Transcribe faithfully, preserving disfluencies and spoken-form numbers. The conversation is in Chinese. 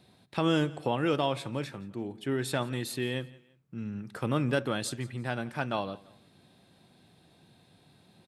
他们狂热到什么程度？就是像那些，嗯，可能你在短视频平台能看到的，